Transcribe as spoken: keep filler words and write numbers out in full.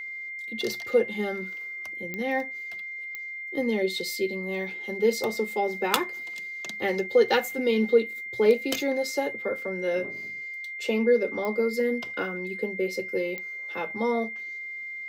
You could just put him in there, and there he's just seating there. And this also falls back, and the play, that's the main play, play feature in this set, apart from the chamber that Maul goes in. Um, you can basically have Maul